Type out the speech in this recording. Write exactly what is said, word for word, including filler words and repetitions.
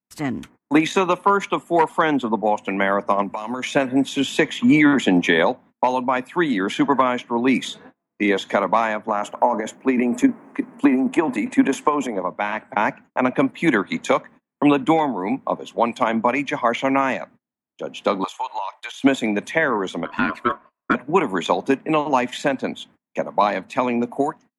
Lisa, the first of four friends of the Boston Marathon bomber, sentenced to six years in jail, followed by three years supervised release. P S Karabayev last August pleading to pleading guilty to disposing of a backpack and a computer he took from the dorm room of his one-time buddy Jahar Tsarnaev. Judge Douglas Woodlock dismissing the terrorism impeachment that would have resulted in a life sentence. Karabayev telling the court